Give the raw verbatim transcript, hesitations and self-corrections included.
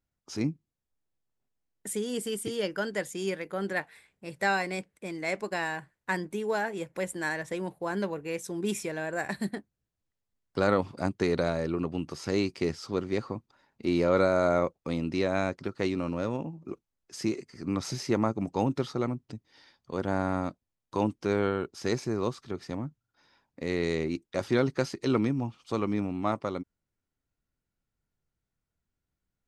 ¿Sí? Sí, sí, sí, el Counter sí, recontra. Estaba en, est- en la época antigua y después nada, lo seguimos jugando porque es un vicio, la verdad. Claro, antes era el uno punto seis, que es súper viejo, y ahora, hoy en día, creo que hay uno nuevo. lo- Sí, que no sé si se llamaba como Counter solamente, o era Counter C S dos, creo que se llama. Eh, y al final es casi es lo mismo, son los mismos mapas, la-